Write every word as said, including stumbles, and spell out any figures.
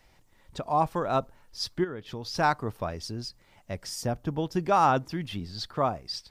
to offer up spiritual sacrifices acceptable to God through Jesus Christ.